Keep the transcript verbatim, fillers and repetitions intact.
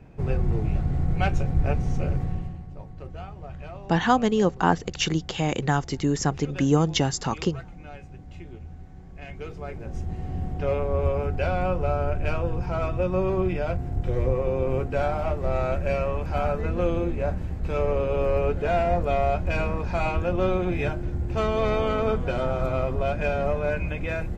But how many of us actually care enough to do something beyond just talking? Goes like this. Toda el hallelujah, Toda el hallelujah, Toda el hallelujah, Toda el, and again.